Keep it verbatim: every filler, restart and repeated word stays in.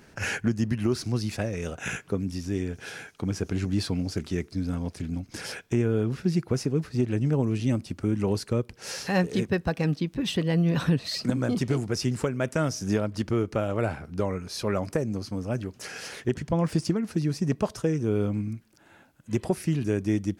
Le début de l'osmosifère, comme disait, comment elle s'appelle, j'ai oublié son nom, celle qui, qui nous a inventé le nom. Et euh, vous faisiez quoi? C'est vrai, vous faisiez de la numérologie un petit peu, de l'horoscope? Un petit et... peu, pas qu'un petit peu, je fais de la numérologie. Non, mais un petit peu, vous passiez une fois le matin, c'est-à-dire un petit peu, pas, voilà, dans le, sur l'antenne d'Osmose Radio. Et puis pendant le festival, vous faisiez aussi des portraits de... des profils, des, des,